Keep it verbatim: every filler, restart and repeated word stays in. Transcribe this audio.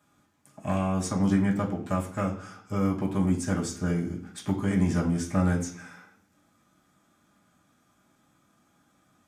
A samozřejmě ta poptávka potom více roste. Spokojený zaměstnanec